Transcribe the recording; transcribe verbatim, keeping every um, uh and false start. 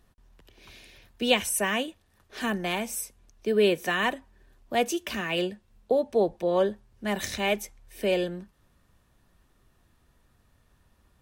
Buasai hanes ddiweddar wedi cael o bobl merched ffilm.